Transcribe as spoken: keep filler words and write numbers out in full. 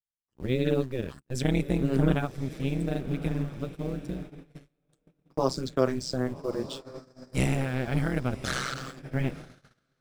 Real good. Is there anything mm-hmm. coming out from Fiend that we can look forward to? Clawson's got insane footage. Yeah, I heard about that. Right.